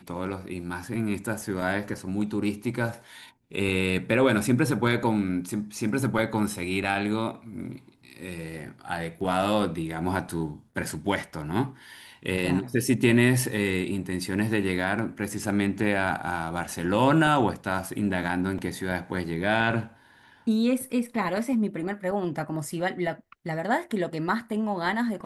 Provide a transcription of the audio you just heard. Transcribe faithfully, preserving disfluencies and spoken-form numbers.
todos los, y más en estas ciudades que son muy turísticas. Eh, pero bueno, siempre se puede con- siem- siempre se puede conseguir algo mm, eh, adecuado, digamos, a tu presupuesto, ¿no? Eh, no Claro. sé si tienes eh, intenciones de llegar precisamente a, a Barcelona o estás indagando en qué ciudades puedes llegar. Y es, es claro, esa es mi primera pregunta, como si va- la, la verdad es que lo que más tengo ganas de